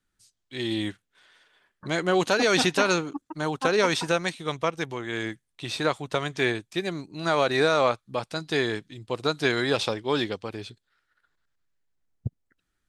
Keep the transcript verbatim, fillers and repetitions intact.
Y me, me gustaría visitar, me gustaría visitar México en parte porque quisiera justamente, tienen una variedad ba- bastante importante de bebidas alcohólicas, parece.